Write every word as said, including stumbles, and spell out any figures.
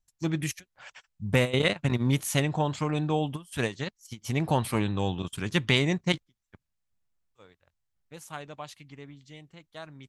bir düşün. B'ye hani mid senin kontrolünde olduğu sürece, C T'nin kontrolünde olduğu sürece B'nin tek öyle. Ve side'a başka girebileceğin tek yer mid.